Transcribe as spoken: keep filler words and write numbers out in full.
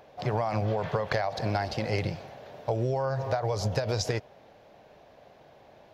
Iran war broke out in nineteen eighty, a war that was devastating.